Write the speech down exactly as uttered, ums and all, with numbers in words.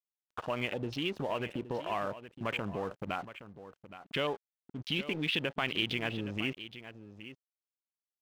calling it a disease, while other people are much on board for that. Joe, do you think we should define aging as a disease?